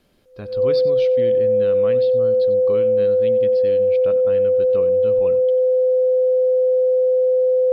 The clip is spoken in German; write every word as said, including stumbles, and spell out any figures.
Der Tourismus spielt in der manchmal zum Goldenen Ring gezählten Stadt eine bedeutende Rolle.